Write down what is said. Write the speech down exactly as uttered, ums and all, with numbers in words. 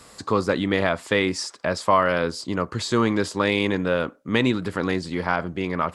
obstacles that you may have faced as far as, you know, pursuing this lane and the many different lanes that you have and being an